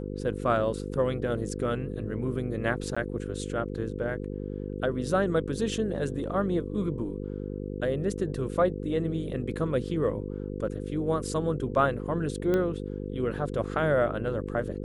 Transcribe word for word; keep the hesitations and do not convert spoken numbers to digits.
said Files, throwing down his gun and removing the knapsack which was strapped to his back. I resigned my position as the army of Ugabu. I enlisted to fight the enemy and become a hero, but if you want someone to bind harmless girls, you will have to hire another private.